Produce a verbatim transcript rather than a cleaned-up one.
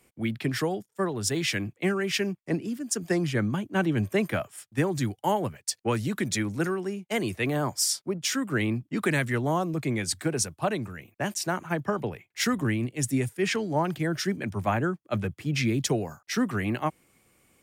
weed control, fertilization, aeration, and even some things you might not even think of. They'll do all of it, while you can do literally anything else. With TruGreen, you can have your lawn looking as good as a putting green. That's not hyperbole. TruGreen is the official lawn care treatment provider of the P G A Tour. TruGreen offers